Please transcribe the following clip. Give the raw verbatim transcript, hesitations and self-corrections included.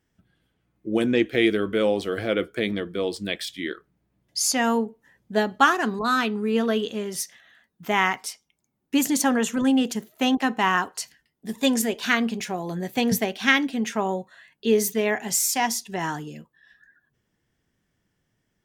when they pay their bills or ahead of paying their bills next year. So the bottom line really is that business owners really need to think about the things they can control, and the things they can control is their assessed value.